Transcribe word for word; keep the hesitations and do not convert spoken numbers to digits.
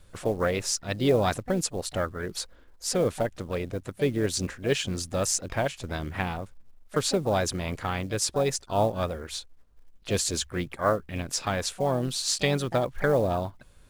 full race idealize the principal star groups so effectively that the figures and traditions thus attached to them have, for civilized mankind, displaced all others. Just as Greek art in its highest forms stands without parallel